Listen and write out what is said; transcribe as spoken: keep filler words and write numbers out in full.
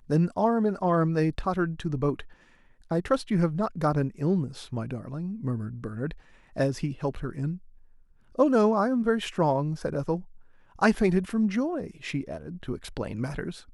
Then arm in arm they tottered to the boat. "I trust you have not got an illness, my darling," murmured Bernard, as he helped her in. "Oh no, I am very strong," said Ethel. "I fainted from joy," she added, to explain matters.